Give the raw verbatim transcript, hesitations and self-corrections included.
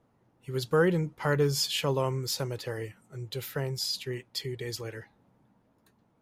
He was buried in Pardes Shalom Cemetery on Dufresne Street two days later.